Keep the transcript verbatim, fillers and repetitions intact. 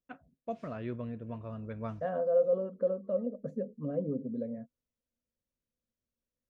Apa Melayu bang itu bang kangen beng bang? Ya kalau kalau kalau tahunya pasti Melayu tuh bilangnya.